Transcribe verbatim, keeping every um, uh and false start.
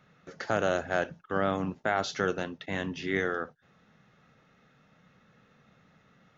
Calcutta had grown faster than Tangier.